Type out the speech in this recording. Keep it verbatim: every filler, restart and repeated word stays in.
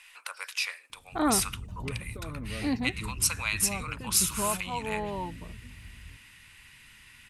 per cento con ah. questo tour operator mm-hmm. e di conseguenza io le posso offrire